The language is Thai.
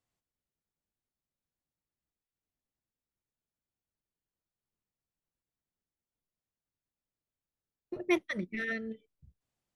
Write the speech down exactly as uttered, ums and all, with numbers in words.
ไม่เป็นเหมือนกัน